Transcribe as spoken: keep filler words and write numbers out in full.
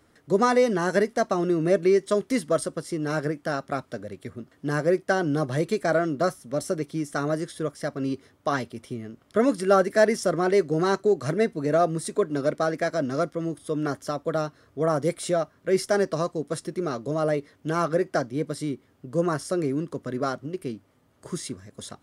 गोमाले नागरिकता पाउने उमेरले चौतिस वर्षपछि नागरिकता प्राप्त गरेकी हुन्। नागरिकता नभएकै कारण दस वर्षदेखि सामाजिक सुरक्षा पनि पाएकी थिएनन्। प्रमुख जिल्ला अधिकारी शर्माले गोमाको घरमै पुगेर मुसिकोट नगरपालिकाका नगर प्रमुख सोमनाथ सापकोटा, वडा अध्यक्ष र स्थानीय तहको उपस्थितिमा गोमालाई नागरिकता दिएपछि गोमासँगै उनको परिवार निकै खुसी भएको छ।